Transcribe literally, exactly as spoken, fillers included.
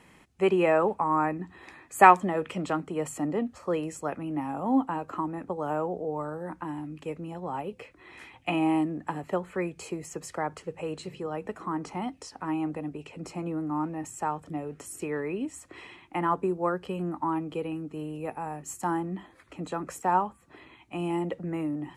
video on South Node conjunct the Ascendant, please let me know. Uh, comment below or um, give me a like. And uh, feel free to subscribe to the page if you like the content. I am going to be continuing on this South Node series, and I'll be working on getting the uh, Sun conjunct South and Moon